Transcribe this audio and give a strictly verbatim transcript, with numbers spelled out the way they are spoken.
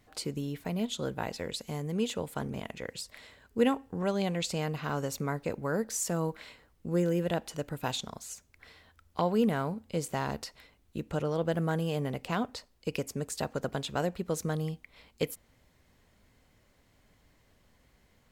to the financial advisors and the mutual fund managers. We don't really understand how this market works, so we leave it up to the professionals. All we know is that you put a little bit of money in an account, it gets mixed up with a bunch of other people's money. It's